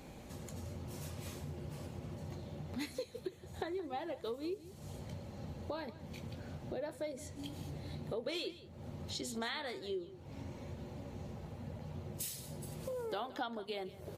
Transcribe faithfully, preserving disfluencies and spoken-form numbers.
How you mad at Kobe? Why? Why that face? Kobe! She's mad at you. Don't come again.